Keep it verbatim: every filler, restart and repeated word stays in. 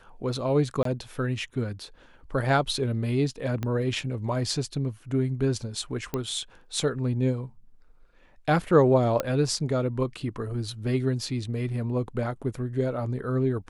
was always glad to furnish goods, perhaps in amazed admiration of my system of doing business, which was certainly new. After a while, Edison got a bookkeeper whose vagrancies made him look back with regret on the earlier